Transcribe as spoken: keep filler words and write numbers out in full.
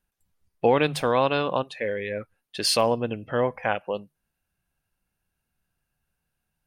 Born in Toronto, Ontario, to Solomon and Pearl Kaplan.